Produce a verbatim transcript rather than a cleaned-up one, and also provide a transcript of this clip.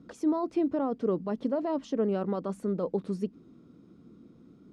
Maksimal temperaturu Bakıda və Abşeron yarımadasında otuz iki